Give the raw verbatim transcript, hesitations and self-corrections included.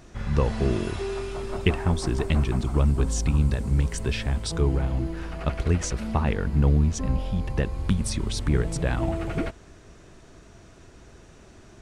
The Hole. It houses engines run with steam that makes the shafts go round, a place of fire, noise, and heat that beats your spirits down.